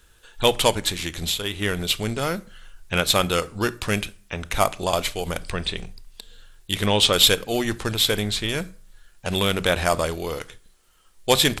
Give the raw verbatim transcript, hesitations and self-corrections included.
Help topics, as you can see here in this window, and it's under Rip Print and Cut Large Format Printing. You can also set all your printer settings here and learn about how they work. What's important